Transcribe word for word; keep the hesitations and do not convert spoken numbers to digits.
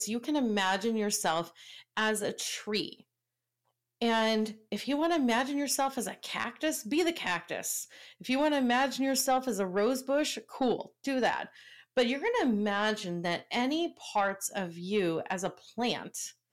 You can imagine yourself as a tree. And if you want to imagine yourself as a cactus, be the cactus. If you want to imagine yourself as a rose bush, cool, do that. But you're going to imagine that any parts of you as a plant